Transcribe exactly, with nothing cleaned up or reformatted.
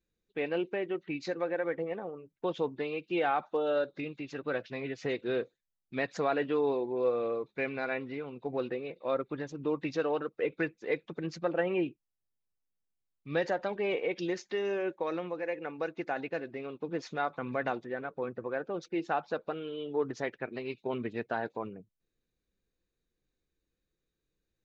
Panel पे जो teacher वगैरह बैठेंगे ना उनको सौंप देंगे कि आप अ, तीन टीचर को रख लेंगे। जैसे एक मैथ्स वाले जो अ, प्रेम नारायण जी हैं, उनको बोल देंगे, और कुछ ऐसे दो टीचर और, एक प्रिंस- एक तो प्रिंसिपल रहेंगे ही। मैं चाहता हूँ कि एक लिस्ट, कॉलम वगैरह, एक नंबर की तालिका दे देंगे उनको कि इसमें आप नंबर डालते जाना, पॉइंट वगैरह, तो उसके हिसाब से अपन वो डिसाइड कर लेंगे कि कौन विजेता है कौन नहीं।